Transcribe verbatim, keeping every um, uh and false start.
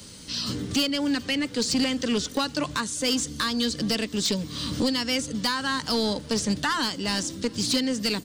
tiene una pena que oscila entre los cuatro a seis años de reclusión. Una vez dada o presentada las peticiones de la